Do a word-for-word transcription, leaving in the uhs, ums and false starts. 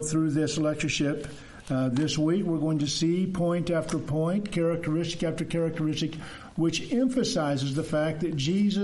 Through this lectureship uh, this week, we're going to see point after point, characteristic after characteristic, which emphasizes the fact that Jesus